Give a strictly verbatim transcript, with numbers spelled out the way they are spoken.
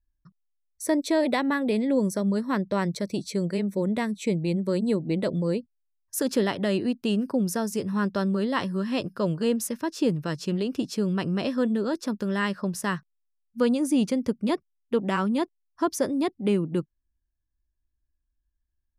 Sân chơi đã mang đến luồng gió mới hoàn toàn cho thị trường game vốn đang chuyển biến với nhiều biến động mới. Sự trở lại đầy uy tín cùng giao diện hoàn toàn mới lại hứa hẹn cổng game sẽ phát triển và chiếm lĩnh thị trường mạnh mẽ hơn nữa trong tương lai không xa. Với những gì chân thực nhất, độc đáo nhất, hấp dẫn nhất đều được